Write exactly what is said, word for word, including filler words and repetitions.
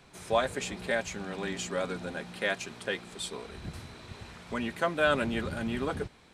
fly fishing catch and release rather than a catch and take facility. When you come down and you, and you look at